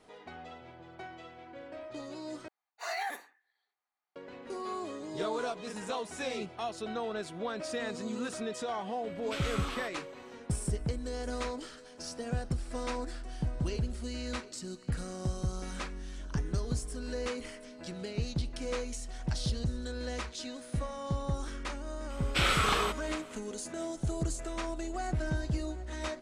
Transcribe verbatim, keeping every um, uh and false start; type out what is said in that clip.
Yo, what up? This is O C, also known as One Chance, and you listening to our homeboy M K. Sitting at home, stare at the phone, waiting for you to call. I know it's too late, you made your case, I shouldn't have let you fall. Through the rain, through the snow, through the stormy weather, you had